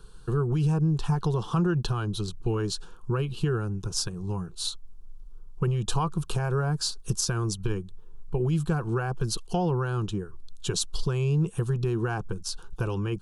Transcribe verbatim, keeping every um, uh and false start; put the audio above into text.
river we hadn't tackled a hundred times as boys right here on the Saint Lawrence. When you talk of cataracts, it sounds big, but we've got rapids all around here, just plain everyday rapids that'll make